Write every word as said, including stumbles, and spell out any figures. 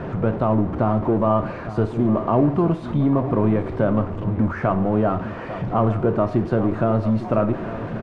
Beta Luptáková se svým autorským projektem Duša moja. Alžběta sice vychází z tradice